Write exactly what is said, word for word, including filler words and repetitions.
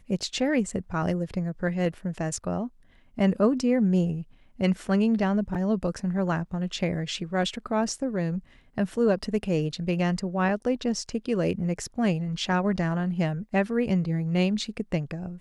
"It's Cherry," said Polly, lifting up her head from Fesquel. "And oh dear me!" And flinging down the pile of books in her lap on a chair, she rushed across the room and flew up to the cage and began to wildly gesticulate and explain and shower down on him every endearing name she could think of.